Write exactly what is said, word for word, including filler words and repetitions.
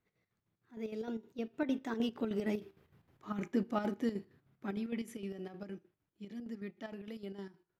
அதையெல்லாம் எப்படி தாங்கிக் கொள்கிறாய்? பார்த்து பார்த்து பணிவிடை செய்த நபர் இறந்து விட்டார்களே என